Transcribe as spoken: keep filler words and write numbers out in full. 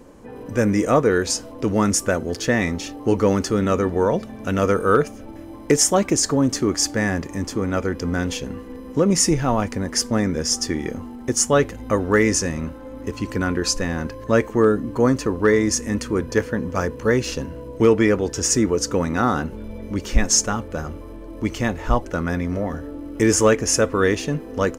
Then the others, the ones that will change, will go into another world, another Earth. It's like it's going to expand into another dimension. Let me see how I can explain this to you. It's like a raising, if you can understand, like we're going to raise into a different vibration. We'll be able to see what's going on. We can't stop them. We can't help them anymore. It is like a separation, like